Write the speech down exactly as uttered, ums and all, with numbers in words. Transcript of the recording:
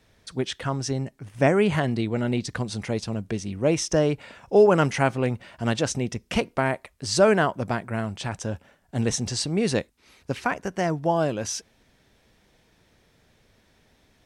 which comes in very handy when I need to concentrate on a busy race day or when I'm traveling and I just need to kick back, zone out the background chatter and listen to some music. The fact that they're wireless